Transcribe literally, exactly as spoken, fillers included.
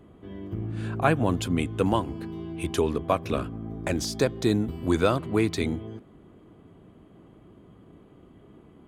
"I want to meet the monk," he told the butler, and stepped in without waiting